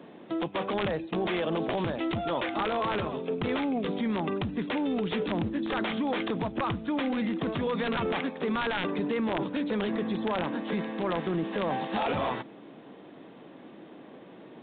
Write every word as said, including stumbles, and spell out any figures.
Faut pas qu'on laisse mourir nos promesses, non. Alors, alors, t'es où? Tu mens, c'est fou, j'y pense. Chaque jour, je te vois partout. Ils disent que tu reviendras pas, que t'es malade, que t'es mort. J'aimerais que tu sois là, juste pour leur donner tort. Alors